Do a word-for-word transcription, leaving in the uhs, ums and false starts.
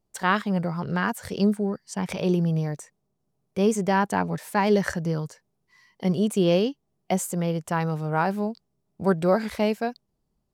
Vertragingen door handmatige invoer zijn geëlimineerd. Deze data wordt veilig gedeeld. Een E T A, Estimated Time of Arrival, wordt doorgegeven